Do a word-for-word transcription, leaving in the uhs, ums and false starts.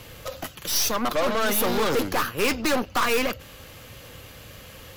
Chama a polícia, eu vou ter que arrebentar ele aqui.